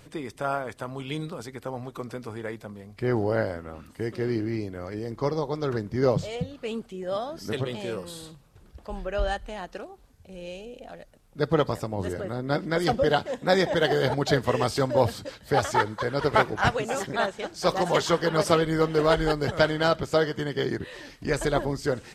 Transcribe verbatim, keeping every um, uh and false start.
Y está, está muy lindo, así que estamos muy contentos de ir ahí también. Qué bueno, qué, qué divino. ¿Y en Córdoba cuándo? El veintidós. El veintidós. El veintidós. En, con Broda Teatro. Eh, ahora, Después lo pasamos Después. bien. Na, nadie, espera, nadie espera que des mucha información vos, fehaciente, no te preocupes. Ah, bueno, gracias. Sos gracias. Como yo que no sabe ni dónde va, ni dónde está, ni nada, pero sabe que tiene que ir y hace la función.